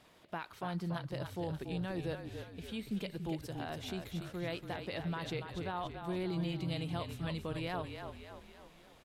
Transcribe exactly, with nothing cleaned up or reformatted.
back finding that bit of form, but you know that if you can get the ball to her, she can create that bit of magic without really needing any help from anybody else.